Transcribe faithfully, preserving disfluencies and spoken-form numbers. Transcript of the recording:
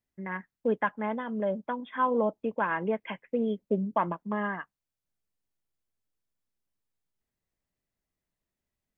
นะคุยตักแนะนำเลยต้องเช่ารถดีกว่าเรียกแท็กซี่คุ้มกว่ามาก